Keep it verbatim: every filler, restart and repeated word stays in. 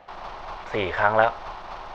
สี่ครั้งแล้ว